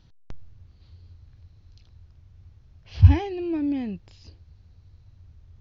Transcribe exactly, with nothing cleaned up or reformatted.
файный момент